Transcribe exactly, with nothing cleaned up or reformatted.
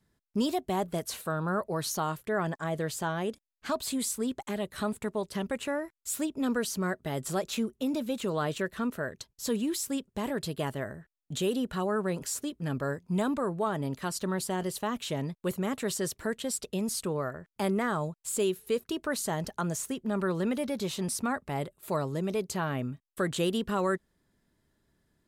Need a bed that's firmer or softer on either side? Helps you sleep at a comfortable temperature? Sleep Number Smart Beds let you individualize your comfort, so you sleep better together. J D Power ranks Sleep Number number one in customer satisfaction with mattresses purchased in-store. And now, save fifty percent on the Sleep Number Limited Edition Smart Bed for a limited time. For J D Power...